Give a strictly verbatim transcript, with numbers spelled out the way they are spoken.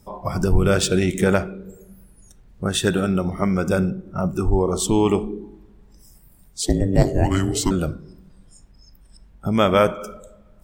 وحده لا شريك له، وأشهد أن محمدا عبده ورسوله صلى الله عليه وسلم. أما بعد،